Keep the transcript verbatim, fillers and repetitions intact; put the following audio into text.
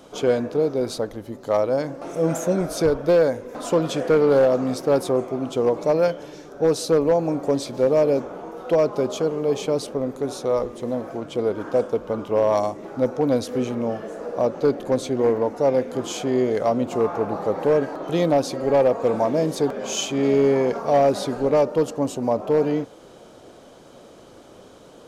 Centre de sacrificare, în funcție de solicitările administrațiilor publice locale, o să luăm în considerare toate cererile și astfel încât să acționăm cu celeritate pentru a ne pune în sprijinul atât consiliilor locale cât și amicilor producători, prin asigurarea permanenței și a asigura toți consumatorii